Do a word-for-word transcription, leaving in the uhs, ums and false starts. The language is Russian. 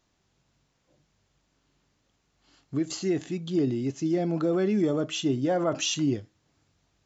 вы все офигели если я ему говорю я вообще я вообще